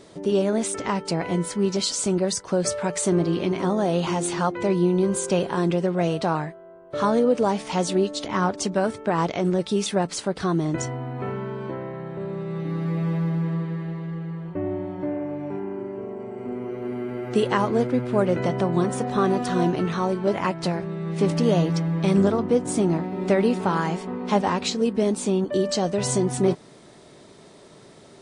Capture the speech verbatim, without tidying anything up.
The A-list actor and Swedish singer's close proximity in L A has helped their union stay under the radar. Hollywood Life has reached out to both Brad and Lucky's reps for comment. The outlet reported that the Once Upon a Time in Hollywood actor, fifty-eight, and Little Bit singer, thirty-five, have actually been seeing each other since mid